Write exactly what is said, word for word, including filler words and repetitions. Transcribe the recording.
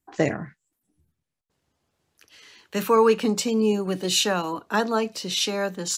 there. Before we continue with the show, I'd like to share this